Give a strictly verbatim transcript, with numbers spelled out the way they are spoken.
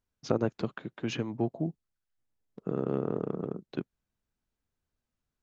C'est un acteur que, que j'aime beaucoup. Euh, de